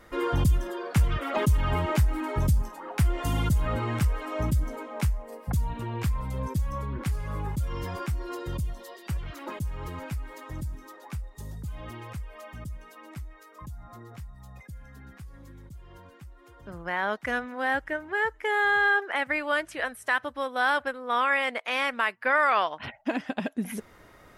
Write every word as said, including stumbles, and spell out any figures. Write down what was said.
Welcome, welcome, welcome, everyone, to Unstoppable Love with Lauren and my girl,